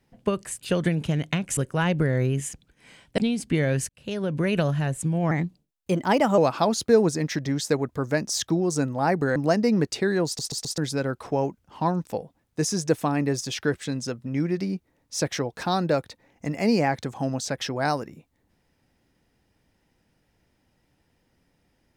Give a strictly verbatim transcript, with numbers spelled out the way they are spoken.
books children can access libraries. The News Bureau's Kayla Bradle has more. In Idaho, a House bill was introduced that would prevent schools and libraries from lending materials to students that are, quote, harmful. This is defined as descriptions of nudity, sexual conduct, and any act of homosexuality.